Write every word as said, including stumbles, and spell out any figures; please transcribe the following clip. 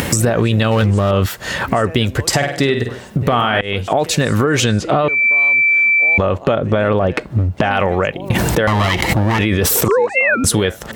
that we know and love are being protected by alternate versions of love, but they're like battle ready. They're like ready to throw with